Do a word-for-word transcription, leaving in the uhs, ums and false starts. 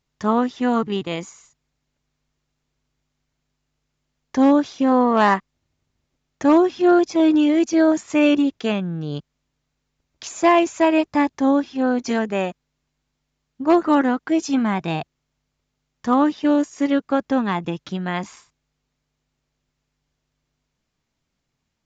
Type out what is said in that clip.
投票日です。投票は、投票所入場整理券に記載された投票所でごごろくじまで投票することができます。